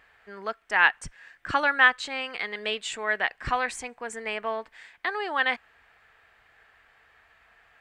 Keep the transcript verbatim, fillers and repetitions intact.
and looked at color matching and made sure that color sync was enabled, and we went ahead